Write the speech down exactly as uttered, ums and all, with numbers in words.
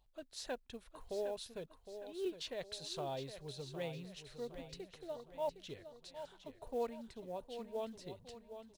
Except, of course, that each exercise was arranged for a particular object, according to what you wanted.